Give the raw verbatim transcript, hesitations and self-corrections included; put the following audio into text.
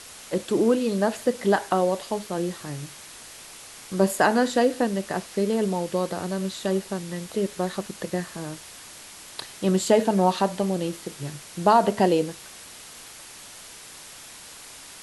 تقولي لنفسك لأ واضحة وصريحة يعني. بس انا شايفة انك قفلي الموضوع ده، انا مش شايفة ان انت رايحة في اتجاه، يعني مش شايفة ان هو حد مناسب يعني بعد كلامك.